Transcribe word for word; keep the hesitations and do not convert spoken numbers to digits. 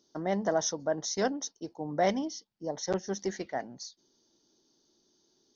Reglament de les subvencions i convenis i els seus justificants.